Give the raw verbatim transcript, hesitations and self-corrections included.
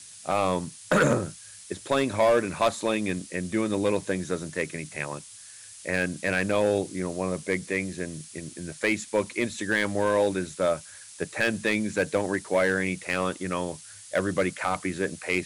um, it's playing hard and hustling and, and doing the little things doesn't take any talent. And and I know, you know, one of the big things in, in, in the Facebook, Instagram world is the the ten things that don't require any talent. You know, everybody copies it and pastes